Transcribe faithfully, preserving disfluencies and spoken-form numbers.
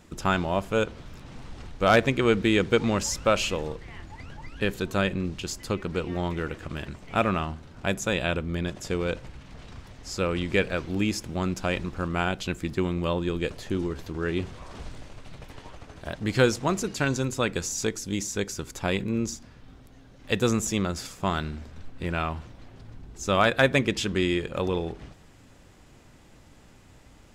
the time off it. But I think it would be a bit more special if the Titan just took a bit longer to come in. I don't know. I'd say add a minute to it. So you get at least one Titan per match, and if you're doing well, you'll get two or three. Because once it turns into like a six v six of Titans, it doesn't seem as fun, you know? So I, I think it should be a little